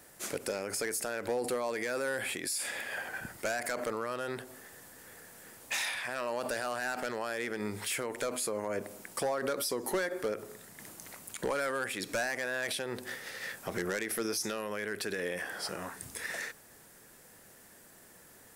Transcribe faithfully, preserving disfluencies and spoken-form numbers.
But uh, looks like it's time to bolt her all together. She's back up and running. I don't know what the hell happened, why it even choked up so, why it clogged up so quick, but whatever, she's back in action. I'll be ready for the snow later today. So.